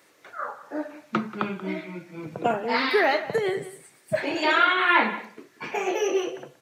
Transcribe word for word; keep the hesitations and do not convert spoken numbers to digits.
I regret this. Leon!